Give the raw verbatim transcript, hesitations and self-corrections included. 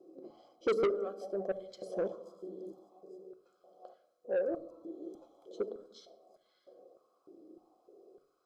Și să luați timpul necesar. Și duci.